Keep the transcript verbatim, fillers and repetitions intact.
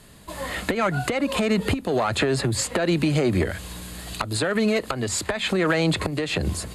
They are dedicated people watchers who study behavior, observing it under specially arranged conditions.